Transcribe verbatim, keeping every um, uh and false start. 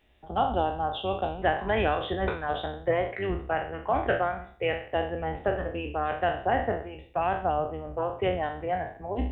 Nu, atgādināt šo, ka nejauši nezināšana dēļ kļūt par kontrabandistu, tad mēs sadarbībā ar Dabas aizsardzības pārvaldi un valsts ieņēmuma dienestu muitu